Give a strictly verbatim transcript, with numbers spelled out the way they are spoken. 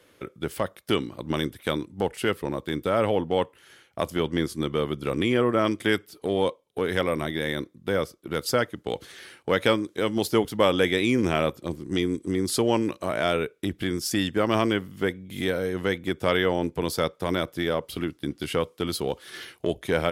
det faktum att man inte kan bortse från att det inte är hållbart, att vi åtminstone behöver dra ner ordentligt och, och hela den här grejen, det är jag rätt säker på. Och jag, kan, jag måste också bara lägga in här att, att min, min son är i princip, ja men han är veg, vegetarian på något sätt, han äter absolut inte kött eller så. Och här